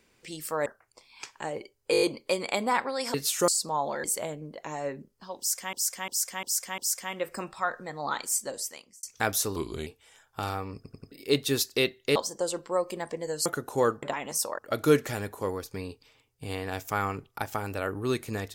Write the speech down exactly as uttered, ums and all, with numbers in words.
P for it. Uh, and, and, and that really helps it's smaller and uh, helps kind of, kind of, kind of, kind of, kind of compartmentalize those things. Absolutely. Um, it just, it, it helps that those are broken up into those a chord, dinosaur. A good kind of chord with me. And I found, I found that I really connected